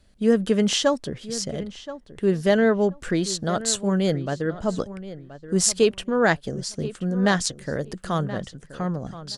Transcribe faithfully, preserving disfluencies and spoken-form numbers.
You have given shelter, he said, to a venerable priest not sworn in by the Republic, who escaped miraculously from the massacre at the convent of the Carmelites.